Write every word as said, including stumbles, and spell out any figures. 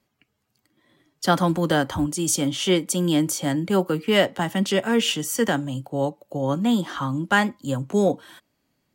交通部的统计显示，今年前六个月 百分之二十四 的美国国内航班延误，